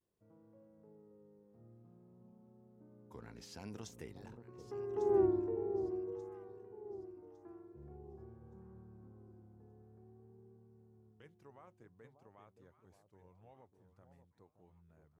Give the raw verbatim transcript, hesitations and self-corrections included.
Con Alessandro Stella. Con Alessandro Stella. Bentrovate e bentrovati a questo nuovo appuntamento con